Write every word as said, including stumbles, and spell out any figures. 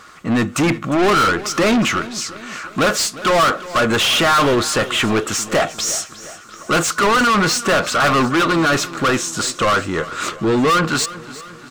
In the deep water, it's dangerous. Let's start by the shallow section with the steps. Let's go in on the steps. I have a really nice place to start here. We'll learn to